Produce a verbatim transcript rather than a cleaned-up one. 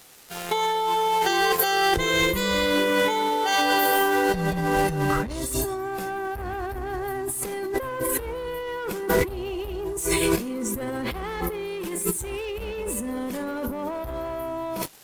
Is the happiest season of all.